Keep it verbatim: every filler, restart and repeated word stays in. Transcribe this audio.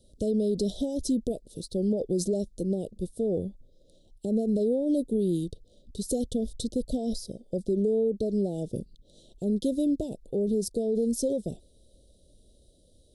They made a hearty breakfast on what was left the night before, and then they all agreed to set off to the castle of the Lord Dunlavin and give him back all his gold and silver.